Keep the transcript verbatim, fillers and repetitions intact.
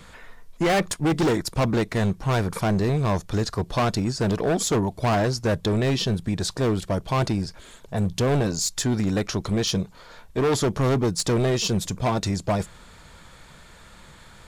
The Act regulates public and private funding of political parties, and it also requires that donations be disclosed by parties and donors to the Electoral Commission. It also prohibits donations to parties by